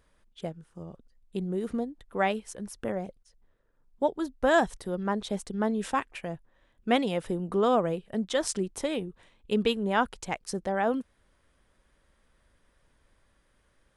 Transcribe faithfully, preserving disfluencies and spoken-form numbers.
Jem thought, in movement, grace, and spirit. What was birth to a Manchester manufacturer, many of whom glory, and justly too, in being the architects of their own